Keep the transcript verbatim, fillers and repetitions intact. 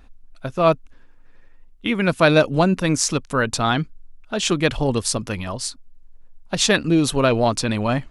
I thought, even if I let one thing slip for a time, I shall get hold of something else. I shan't lose what I want anyway.